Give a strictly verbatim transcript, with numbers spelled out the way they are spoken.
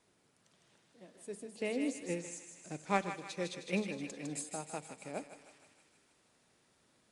Saint James is a part of the Church of England in South Africa.